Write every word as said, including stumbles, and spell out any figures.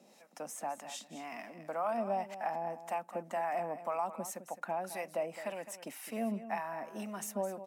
dosadašnje brojeve, a, tako da evo polako se pokazuje da i hrvatski film a, ima svoju